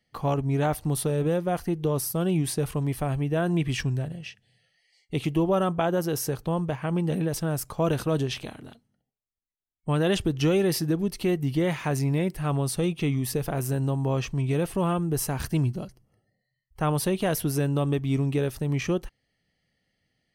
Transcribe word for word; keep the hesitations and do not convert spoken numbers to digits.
کار میرفت مصاحبه، وقتی داستان یوسف رو میفهمیدن میپیچوندنش. یکی دو بارم بعد از استخدام به همین دلیل اصلا از کار اخراجش کردن. مادرش به جایی رسیده بود که دیگه هزینه تماس‌هایی که یوسف از زندان باهاش میگرفت رو هم به سختی میداد. تماس‌هایی که از تو زندان به بیرون گرفته میشد